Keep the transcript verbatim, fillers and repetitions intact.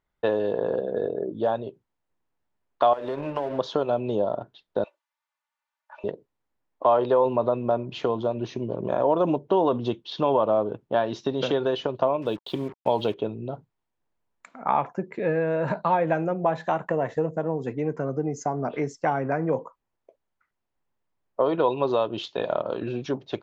Ee, yani ailenin olması önemli ya cidden. Yani aile olmadan ben bir şey olacağını düşünmüyorum. Yani orada mutlu olabilecek misin o var abi. Yani istediğin Evet. şehirde yaşıyorsun tamam da kim olacak yanında? Artık e, ailenden başka arkadaşların falan olacak. Yeni tanıdığın insanlar. Eski ailen yok. Öyle olmaz abi işte ya. Üzücü bir tek.